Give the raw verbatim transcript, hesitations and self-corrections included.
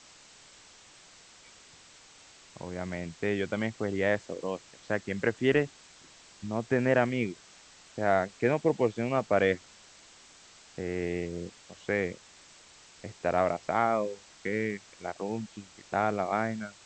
Obviamente, yo también escogería eso, bro. O sea, ¿quién prefiere no tener amigos? O sea, ¿qué nos proporciona una pareja? Eh, no sé, estar abrazado, ¿qué? La rumba, qué tal, la vaina.